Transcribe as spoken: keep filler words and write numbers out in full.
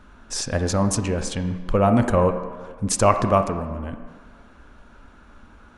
at his own suggestion, put on the coat and stalked about the room in it.